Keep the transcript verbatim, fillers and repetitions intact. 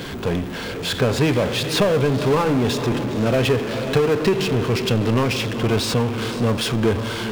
tutaj wskazywać, co ewentualnie z tych na razie teoretycznych oszczędności, które są na obsługę